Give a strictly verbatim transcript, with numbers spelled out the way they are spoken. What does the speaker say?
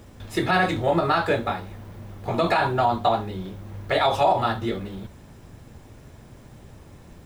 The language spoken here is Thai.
สิบห้านาทีผมว่ามันมากเกินไปผมต้องการนอนตอนนี้ไปเอาเขาออกมาเดี๋ยวนี้